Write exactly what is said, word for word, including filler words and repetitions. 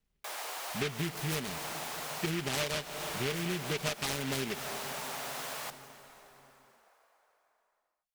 बुद्धि थिएन, त्यही भएर धेरै नै देखा पाएँ मैले।